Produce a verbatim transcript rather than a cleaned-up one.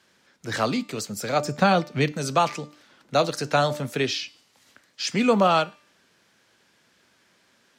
Der Chalike, was man sich gerade zerteilt, wird in das Battle. Man darf sich zerteilen von frisch. Schmilomar,